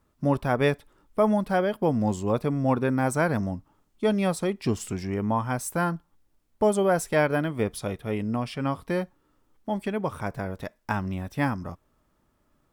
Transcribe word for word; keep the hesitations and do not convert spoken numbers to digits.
مرتبط و منطبق با موضوعات مورد نظرمون یا نیازهای جستجوی ما هستن، باز و بس کردن وبسایت‌های ناشناخته ممکنه با خطرات امنیتی همراه.